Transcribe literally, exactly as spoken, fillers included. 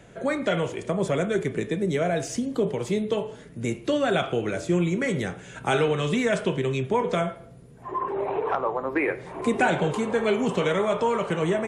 Cuéntanos, estamos hablando de que pretenden llevar al cinco por ciento de toda la población limeña. Aló, buenos días, tu opinión importa. Aló, buenos días. ¿Qué tal? ¿Con quién tengo el gusto? Le ruego a todos los que nos llamen